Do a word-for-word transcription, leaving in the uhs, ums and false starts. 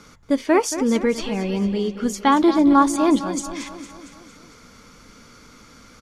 The first Libertarian League was founded in Los Angeles.